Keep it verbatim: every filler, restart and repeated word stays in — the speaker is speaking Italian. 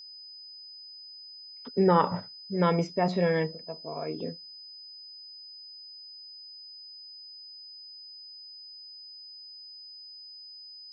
No, no, mi spiace, non è il portafoglio.